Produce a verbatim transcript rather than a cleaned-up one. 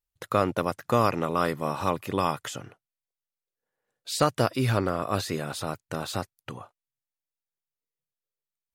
kantavat kaarnalaivaa halki laakson. Sata ihanaa asiaa saattaa sattua.